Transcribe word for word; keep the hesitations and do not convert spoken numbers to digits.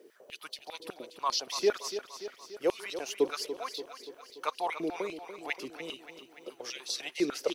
эту теплоту в нашем сердце, я уверен, что Господь, которому мы в эти дни, уже середины страны,